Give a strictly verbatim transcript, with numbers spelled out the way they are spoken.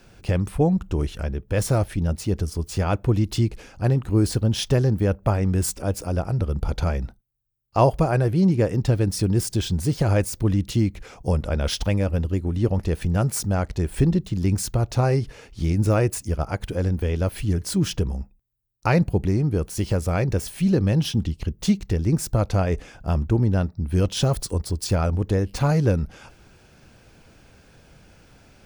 Kämpfung durch eine besser finanzierte Sozialpolitik einen größeren Stellenwert beimisst als alle anderen Parteien. Auch bei einer weniger interventionistischen Sicherheitspolitik und einer strengeren Regulierung der Finanzmärkte findet die Linkspartei jenseits ihrer aktuellen Wähler viel Zustimmung. Ein Problem wird sicher sein, dass viele Menschen die Kritik der Linkspartei am dominanten Wirtschafts- und Sozialmodell teilen,